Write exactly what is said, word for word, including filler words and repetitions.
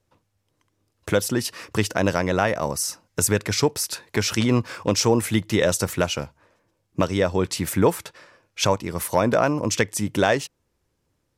Plötzlich bricht eine Rangelei aus. Es wird geschubst, geschrien und schon fliegt die erste Flasche. Maria holt tief Luft, schaut ihre Freunde an und steckt sie gleich